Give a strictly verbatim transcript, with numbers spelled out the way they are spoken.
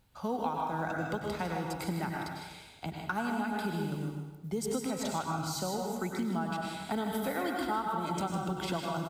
co-author of a book titled Connect. And I am not kidding you. This book has taught me so freaking much, and I'm fairly confident it's on the bookshelf of